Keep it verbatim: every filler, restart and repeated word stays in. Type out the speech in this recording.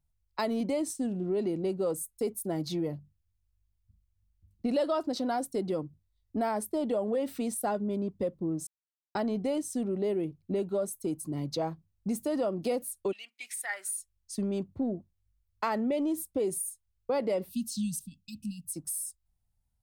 and e dey Surulere, Lagos State, Nigeria. The Lagos National Stadium na stadium wey fit serve many purpose and e dey Surulere, Lagos State, Naija. The stadium get Olympic-size swimming pool and many space wey dem fit use for athletics.